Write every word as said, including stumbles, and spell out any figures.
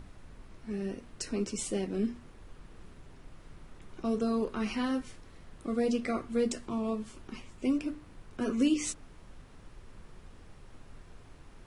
uh, twenty-seven. Although I have already got rid of, I think, at least